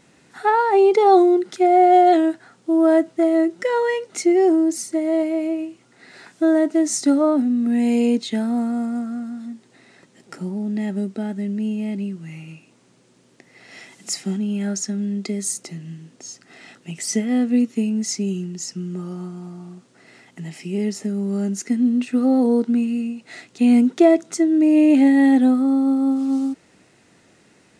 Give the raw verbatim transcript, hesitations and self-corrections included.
I don't care what they're going to say. Let the storm rage on. The cold never bothered me anyway. It's funny how some distance makes everything seem small. And the fears that once controlled me can't get to me at all.